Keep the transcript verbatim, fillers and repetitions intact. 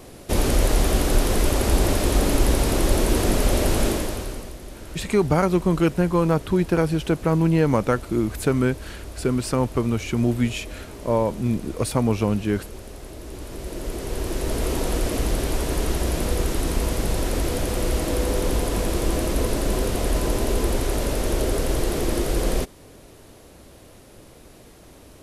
Coś takiego bardzo konkretnego na tu i teraz jeszcze planu nie ma, tak? Chcemy, chcemy z całą pewnością mówić o, o samorządzie.